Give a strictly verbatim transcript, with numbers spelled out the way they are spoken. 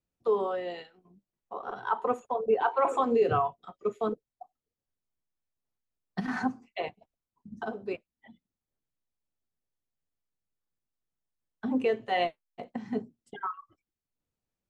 Eh, approfondi- approfondirò, approfondirò. Ok, va bene. Anche a te. Ciao.